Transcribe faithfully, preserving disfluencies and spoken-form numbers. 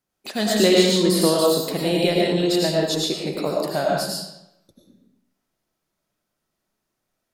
Translation resource for Canadian English language technical terms.